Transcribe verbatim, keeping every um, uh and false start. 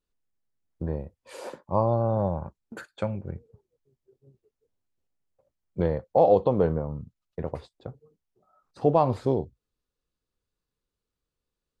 네. 아, 특정 부위. 네. 어, 어떤 별명이라고 하셨죠? 소방수.